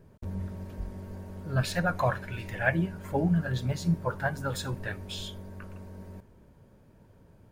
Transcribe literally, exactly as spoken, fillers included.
La seva cort literària fou una de les més importants del seu temps.